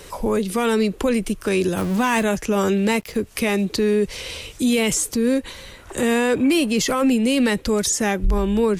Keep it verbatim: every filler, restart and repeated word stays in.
hogy valami politikailag váratlan, meghökkentő, ijesztő, mégis ami Németországban most